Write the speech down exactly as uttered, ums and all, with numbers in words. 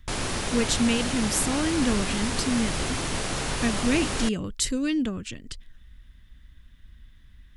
which made him so indulgent to Milly, a great deal too indulgent.